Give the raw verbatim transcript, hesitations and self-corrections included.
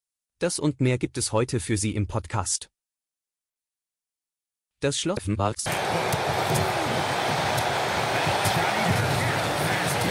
Das und mehr gibt es heute für Sie im Podcast. Das Schloss Offenbachs.